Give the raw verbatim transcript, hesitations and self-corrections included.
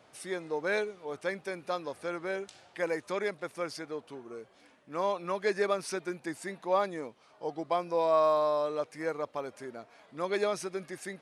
haciendo ver o está intentando hacer ver que la historia empezó el siete de octubre. No, no que llevan setenta y cinco años ocupando a las tierras palestinas, no que llevan setenta y cinco